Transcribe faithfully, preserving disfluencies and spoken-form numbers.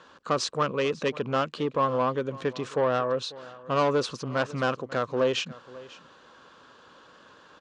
Consequently, they could not keep on longer than fifty-four hours, and all this was a mathematical calculation.